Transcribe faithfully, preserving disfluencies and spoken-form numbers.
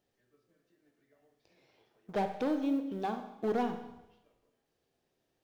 Готовим на ура!